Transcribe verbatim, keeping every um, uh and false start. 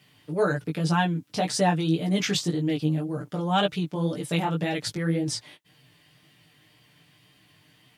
work because I'm tech savvy and interested in making it work. But a lot of people, if they have a bad experience,